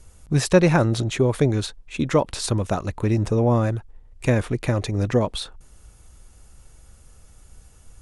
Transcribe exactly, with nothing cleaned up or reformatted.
With steady hands and sure fingers, she dropped some of that liquid into the wine, carefully counting the drops.